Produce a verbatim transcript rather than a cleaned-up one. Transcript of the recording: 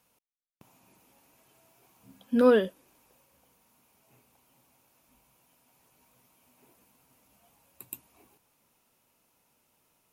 Null.